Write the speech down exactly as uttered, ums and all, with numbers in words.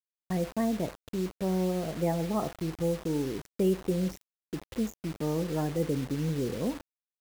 I find that people, there are a lot of people who say things to please people rather than being real.